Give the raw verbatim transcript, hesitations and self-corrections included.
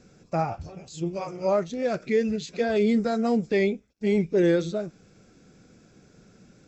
Tá, a sua loja é aqueles que ainda não têm empresa